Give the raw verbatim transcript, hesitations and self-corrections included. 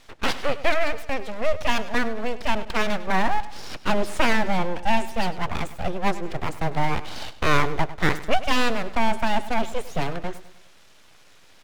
It's weekend, long weekend carnival. And so then is here with us. So he wasn't with us over um, the past weekend and Thursday, so he's here with us